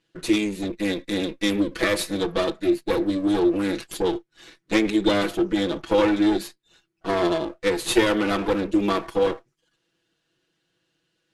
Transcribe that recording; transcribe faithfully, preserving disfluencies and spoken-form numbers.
teams and, and, and, and we're passionate about this, that we will win. So thank you guys for being a part of this. Uh, as chairman, I'm going to do my part.